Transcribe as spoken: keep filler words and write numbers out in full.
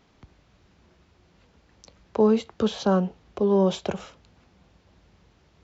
поезд пусан полуостров